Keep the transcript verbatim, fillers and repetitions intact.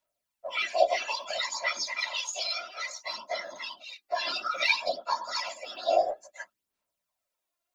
Básicamente los personajes se ven más con un poco de sentimiento.